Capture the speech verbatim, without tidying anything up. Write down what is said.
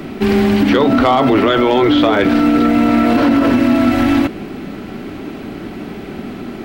Joe Cobb was right alongside.